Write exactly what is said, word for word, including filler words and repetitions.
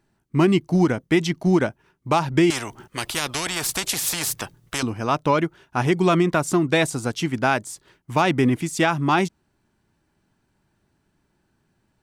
manicura, pedicura, barbeiro, maquiador e esteticista. Pelo relatório, a regulamentação dessas atividades vai beneficiar mais